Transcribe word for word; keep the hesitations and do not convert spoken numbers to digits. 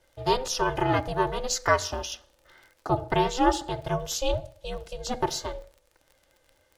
Aquests són relativament escassos, compresos entre un cinc i un quinze per cent.